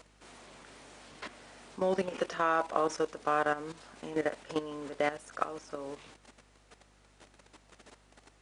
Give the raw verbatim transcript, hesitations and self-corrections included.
molding at the top, also at the bottom. I ended up painting the desk also.